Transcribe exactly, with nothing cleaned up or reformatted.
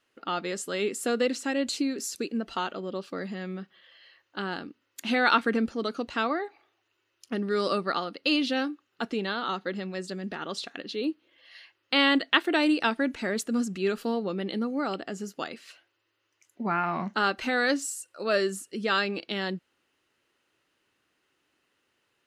obviously. So they decided to sweeten the pot a little for him. Um, Hera offered him political power and rule over all of Asia. Athena offered him wisdom and battle strategy. And Aphrodite offered Paris the most beautiful woman in the world as his wife. Wow. Uh, Paris was young and